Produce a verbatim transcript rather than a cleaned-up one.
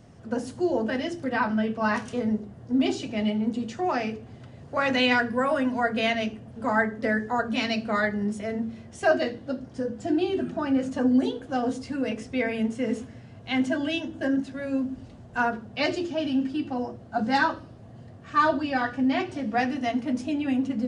the school that is predominantly black in Michigan and in Detroit, where they are growing organic guard, their organic gardens. And so that the, to, to me, the point is to link those two experiences and to link them through uh, educating people about how we are connected rather than continuing to